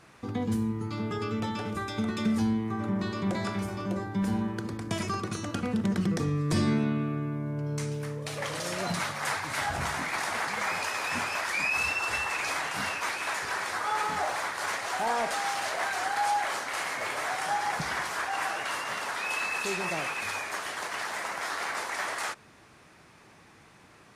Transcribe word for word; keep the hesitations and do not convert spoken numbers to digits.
谢谢大家。